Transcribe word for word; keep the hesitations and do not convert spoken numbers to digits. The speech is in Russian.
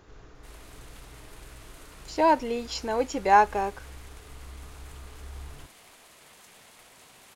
все отлично у тебя как